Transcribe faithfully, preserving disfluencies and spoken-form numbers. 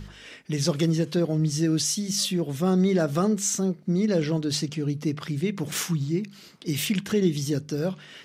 Les organisateurs ont misé aussi sur vingt mille à vingt-cinq mille agents de sécurité privés pour fouiller et filtrer les visiteurs,